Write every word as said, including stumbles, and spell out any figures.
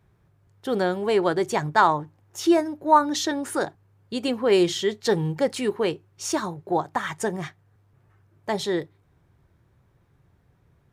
就能为我的讲道添光生色，一定会使整个聚会效果大增啊！但是